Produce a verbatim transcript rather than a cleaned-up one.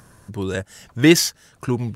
Hvis klubben